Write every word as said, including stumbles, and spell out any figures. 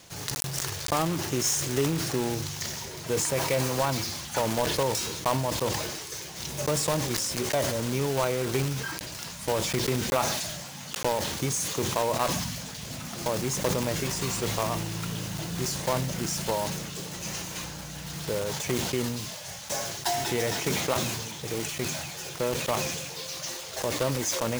Pump is linked to the second one for motor, pump motor. First one is you add a new wiring for three-pin plug for this to power up, for this automatic switch to power up. This one is for the three-pin electric plug, electrical plug. Bottom is connected